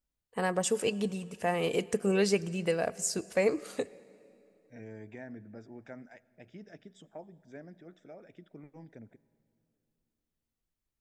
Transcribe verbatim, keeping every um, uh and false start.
انا بشوف ايه الجديد، فايه التكنولوجيا الجديده بقى في السوق، فاهم؟ آه، جامد. بس وكان أ- اكيد اكيد صحابك زي ما انت قلت في الاول، اكيد كلهم كانوا